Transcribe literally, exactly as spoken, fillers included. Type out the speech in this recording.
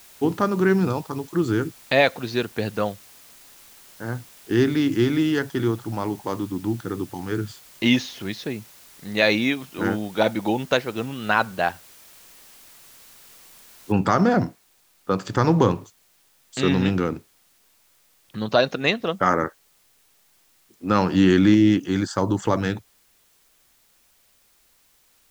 Ou tá no Grêmio, não, tá no Cruzeiro. É, Cruzeiro, perdão. É. Ele, ele e aquele outro maluco lá do Dudu, que era do Palmeiras. Isso, isso aí. E aí o, é. o Gabigol não tá jogando nada. Não tá mesmo. Tanto que tá no banco, se uhum. eu não me engano. Não tá entrando, nem entrando. Cara, não, e ele, ele saiu do Flamengo.